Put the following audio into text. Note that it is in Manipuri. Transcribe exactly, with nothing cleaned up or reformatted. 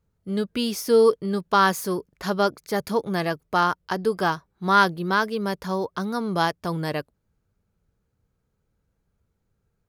ꯅꯨꯄꯤꯁꯨ ꯅꯨꯄꯥꯁꯨ ꯊꯕꯛ ꯆꯠꯊꯣꯛꯅꯔꯛꯄ ꯑꯗꯨꯒ ꯃꯥꯒꯤ ꯃꯥꯒꯤ ꯃꯊꯧ ꯑꯉꯝꯕ ꯇꯧꯅꯔꯛ